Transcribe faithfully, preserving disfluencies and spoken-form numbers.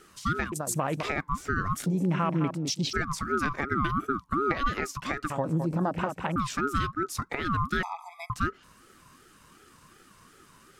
zwei Fliegen haben mit Stichwort. Wie kann man passt eigentlich schon sehr gut zu einem